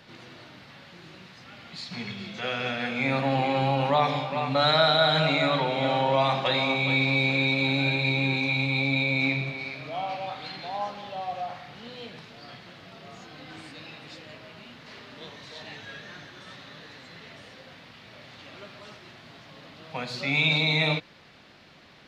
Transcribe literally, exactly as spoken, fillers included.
وسيق